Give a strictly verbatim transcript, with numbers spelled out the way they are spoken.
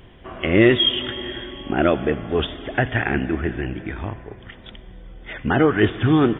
عشق مرا به وسعت اندوه زندگی ها برد، مرا رساند